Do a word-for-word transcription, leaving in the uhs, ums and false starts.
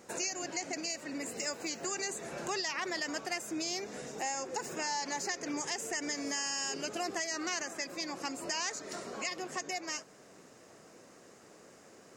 وثلاثمئة في تونس كل عمل مترسمين. وقف نشاط المؤسسة من ثلاثين مارس ألفين وخمسطاش. قعدوا الخدامة